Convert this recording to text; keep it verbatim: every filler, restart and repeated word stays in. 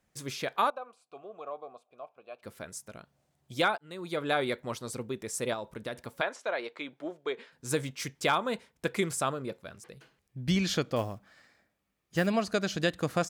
Прізвище Адамс, тому ми робимо спін-офф про дядька Фенстера. Я не уявляю, як можна зробити серіал про дядька Фенстера, який був би за відчуттями таким самим, як Венздей. Більше того, я не можу сказати, що дядько